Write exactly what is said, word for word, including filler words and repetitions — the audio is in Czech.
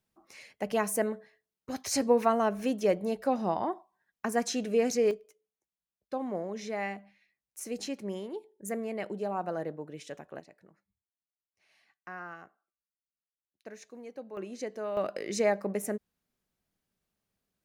tak já jsem potřebovala vidět někoho a začít věřit tomu, že cvičit míň ze mě neudělá velrybu, když to takhle řeknu. A trošku mě to bolí, že to, že jakoby jsem